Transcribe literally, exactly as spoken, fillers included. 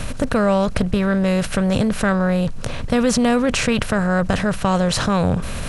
the girl could be removed from the infirmary, there was no retreat for her but her father's home.